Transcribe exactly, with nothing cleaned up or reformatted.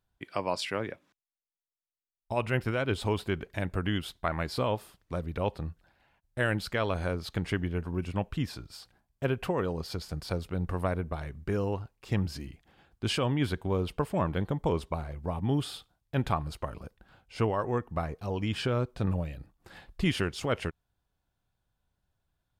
of Australia. I'll Drink to That is hosted and produced by myself, Levi Dalton. Aaron Scala has contributed original pieces. Editorial assistance has been provided by Bill Kimsey. The show music was performed and composed by Rob Moose and Thomas Bartlett. Show artwork by Alicia Tenoyan. T-shirts, sweatshirts,